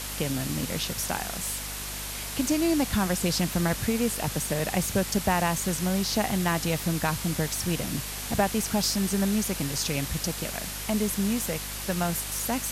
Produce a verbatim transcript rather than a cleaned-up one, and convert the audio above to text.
Gimlin leadership styles. Continuing the conversation from our previous episode, I spoke to badasses Melisha and Nadia from Gothenburg, Sweden, about these questions in the music industry in particular. And is music the most sexy